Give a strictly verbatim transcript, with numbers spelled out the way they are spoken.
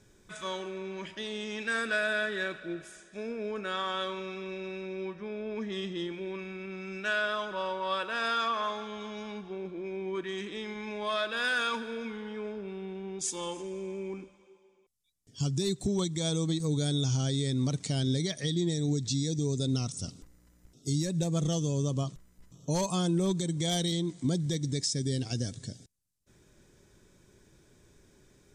كفروا حين لا يكفون عن وجوههم النار ولا عن ظهورهم ولا هم ينصرون hadday kuwa gaaloobay ogaan lahaayeen markaan laga celinayn wajiyadooda naarta iyo dhabarradoodaba oo aan loo gargaarin ma degdegsadeen cadaabka